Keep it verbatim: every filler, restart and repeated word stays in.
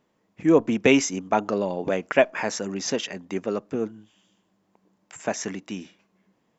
He will be based in Bangalore where Grab has a research and development facility